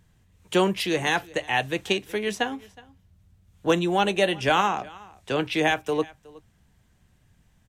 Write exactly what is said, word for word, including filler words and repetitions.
Don't you have to advocate for yourself? When you want to get a job, don't you have to look